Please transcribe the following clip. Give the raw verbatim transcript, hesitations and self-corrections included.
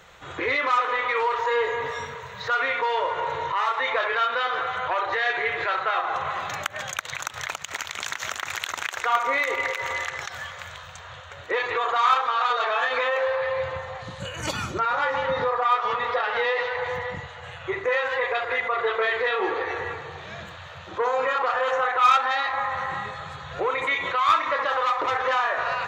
Bhim army की ओर से सभी को हार्दिक अभिनंदन और जय भीम करता हूं। साथ ही एक जोरदार नारा लगाएंगे। नारा ही भी जोरदार होनी चाहिए कि देश के गद्दी पर जो बैठे हुए गोंगे बहरे सरकार है, उनकी कान के चदरा फट जाए।